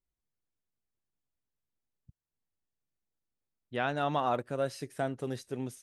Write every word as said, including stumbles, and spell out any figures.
Yani ama arkadaşlık sen tanıştırmışsın.